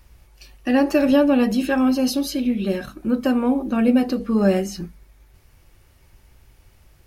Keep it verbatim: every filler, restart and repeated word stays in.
Elle intervient dans la différenciation cellulaire, notamment dans l'hématopoïèse.